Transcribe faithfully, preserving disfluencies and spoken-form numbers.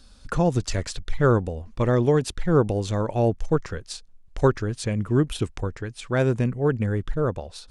We call the text a parable, but our Lord's parables are all portraits, portraits and groups of portraits rather than ordinary parables.